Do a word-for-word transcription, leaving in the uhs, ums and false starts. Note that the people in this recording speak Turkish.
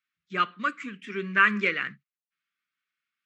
Yapma kültüründen gelen.